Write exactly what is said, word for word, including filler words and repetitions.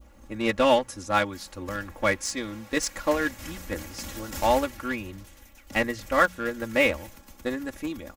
In the adult, as I was to learn quite soon, this color deepens to an olive green and is darker in the male than in the female.